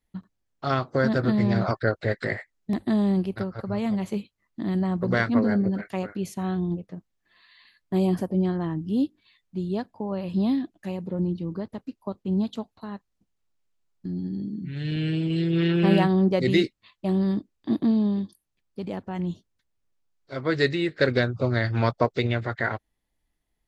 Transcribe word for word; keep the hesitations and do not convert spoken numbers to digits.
Ah, kue tertinggal. Heeh, Oke, oke, oke. heeh, gitu. Kebayang nggak sih? Heeh, nah, Kebayang, bentuknya kebayang, bener-bener kebayang, kayak kebayang. pisang gitu. Nah, yang satunya lagi, dia kuenya kayak brownie juga, tapi coatingnya coklat. Hmm. Nah, Hmm, yang jadi, jadi yang, mm-mm. Jadi apa nih? apa? Jadi tergantung ya, mau toppingnya pakai apa.